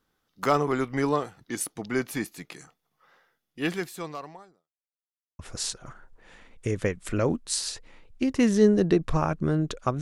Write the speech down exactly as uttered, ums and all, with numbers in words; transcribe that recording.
Ганова Людмила из публицистики. Если все нормально... Officer. If it floats, it is in the department of